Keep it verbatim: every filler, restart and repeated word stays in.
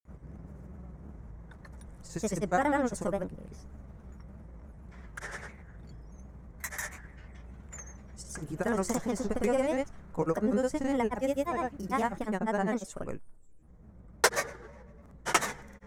Se, se separano los eventos. Se quitaron los ejes superiores, colocándose en la piedra y ya apianaban el suelo.